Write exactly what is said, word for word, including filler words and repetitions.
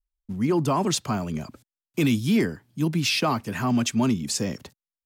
Real dollars piling up. In a year, you'll be shocked at how much money you've saved.